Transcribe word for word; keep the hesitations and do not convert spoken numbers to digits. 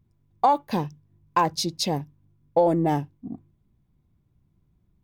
ọka, achịcha, ọna